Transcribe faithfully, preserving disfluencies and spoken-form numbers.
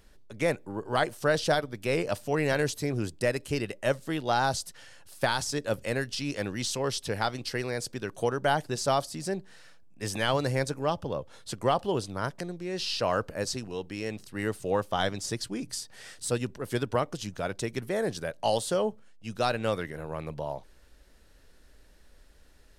again, right fresh out of the gate, a 49ers team who's dedicated every last facet of energy and resource to having Trey Lance be their quarterback this offseason, is now in the hands of Garoppolo. So Garoppolo is not going to be as sharp as he will be in three or four, five, and six weeks. So you, if you're the Broncos, you got to take advantage of that. Also, you got to know they're going to run the ball.